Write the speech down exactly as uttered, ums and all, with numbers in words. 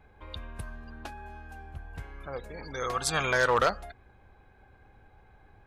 okay, இந்த original லேயரோட